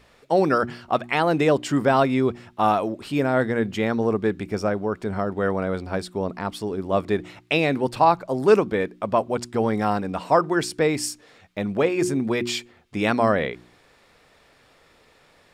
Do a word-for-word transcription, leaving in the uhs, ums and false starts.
owner of Allendale True Value. Uh, he and I are going to jam a little bit because I worked in hardware when I was in high school and absolutely loved it. And we'll talk a little bit about what's going on in the hardware space and ways in which the M R A